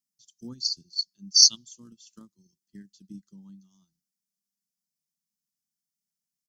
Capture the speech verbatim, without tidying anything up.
voices, and some sort of struggle appeared to be going on.